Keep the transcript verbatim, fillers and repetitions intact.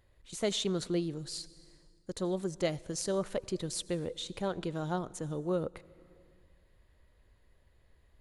She says she must leave us, that her lover's death has so affected her spirit she can't give her heart to her work.